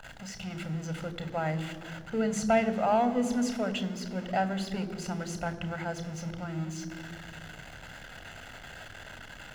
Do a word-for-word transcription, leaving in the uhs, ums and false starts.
This came from his afflicted wife, who, in spite of all his misfortunes, would ever speak with some respect of her husband's employments.